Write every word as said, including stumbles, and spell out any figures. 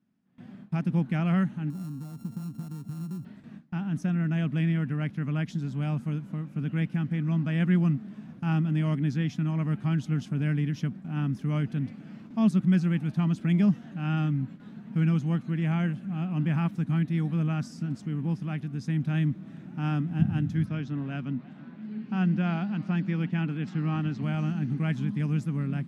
Patrick Gallagher and, and, uh, and Senator Niall Blaney, our Director of Elections as well, for, for, for the great campaign run by everyone um, in the organisation, and all of our councillors for their leadership um, throughout. And also commiserate with Thomas Pringle, um, who knows worked really hard uh, on behalf of the county over the last, since we were both elected at the same time, um, and, and two thousand eleven. And, uh, and thank the other candidates who ran as well, and, and congratulate the others that were elected.